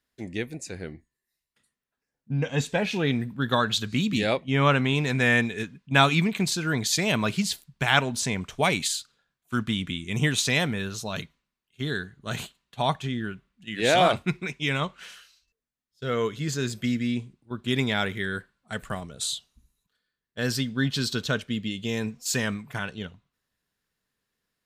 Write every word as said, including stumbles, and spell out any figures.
given to him. Especially in regards to B B, yep. You know what I mean? And then now even considering Sam, like he's battled Sam twice for B B, and here Sam is like, here, like talk to your, your yeah. son, you know? So he says, B B, we're getting out of here. I promise. As he reaches to touch B B again, Sam kind of, you know,